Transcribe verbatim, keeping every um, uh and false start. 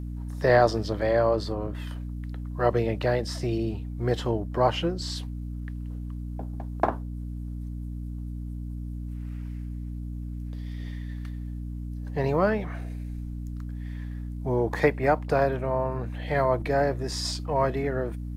thousands of hours of rubbing against the metal brushes. Anyway, we'll keep you updated on how I gave this idea of